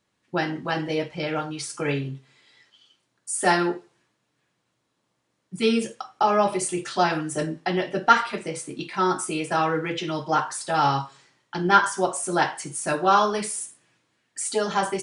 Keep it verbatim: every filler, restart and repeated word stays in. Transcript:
when, when they appear on your screen. So these are obviously clones, and, and at the back of this that you can't see is our original black star, and that's what's selected. So while this still has this